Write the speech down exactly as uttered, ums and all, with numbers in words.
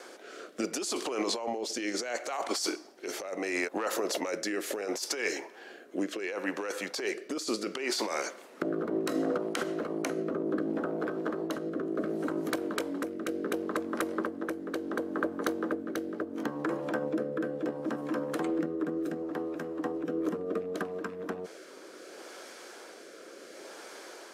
The discipline is almost the exact opposite, if I may reference my dear friend Sting. We play Every Breath You Take. This is the bass line.